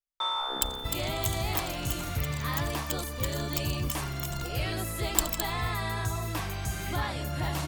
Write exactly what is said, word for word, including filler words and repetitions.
I like those buildings in a single bound, flying, crashing.